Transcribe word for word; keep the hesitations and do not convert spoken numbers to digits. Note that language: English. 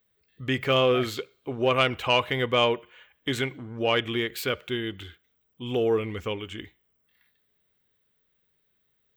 Because what I'm talking about isn't widely accepted lore and mythology.